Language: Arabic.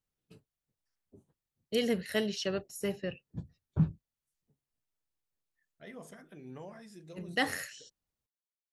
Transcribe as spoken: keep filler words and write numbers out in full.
ايه اللي بيخلي الشباب تسافر؟ ايوه فعلا ان هو عايز يتجوز. الدخل.